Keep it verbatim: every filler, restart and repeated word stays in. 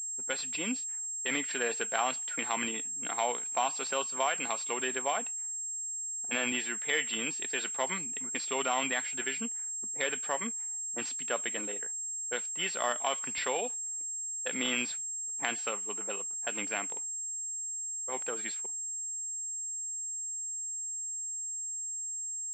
repressive genes. They make sure there's a balance between how many, you know, how fast the cells divide and how slow they divide. And then these repair genes, if there's a problem, we can slow down the actual division, repair the problem, and speed up again later. But if these are out of control, that means cancer will develop, as an example. I hope that was useful.